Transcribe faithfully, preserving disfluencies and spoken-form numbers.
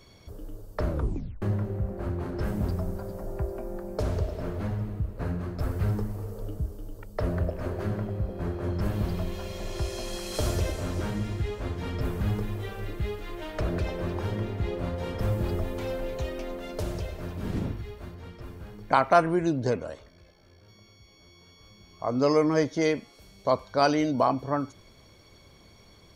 টাটার বিরুদ্ধে নয়, আন্দোলন হয়েছে তৎকালীন বামফ্রন্ট